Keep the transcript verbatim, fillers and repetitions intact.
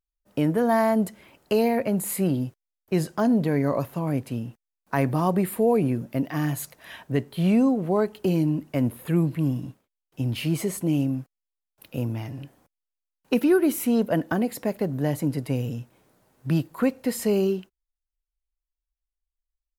In the land, air and sea is under your authority. I bow before you and ask that you work in and through me. In Jesus' name, amen. If you receive an unexpected blessing today, be quick to say,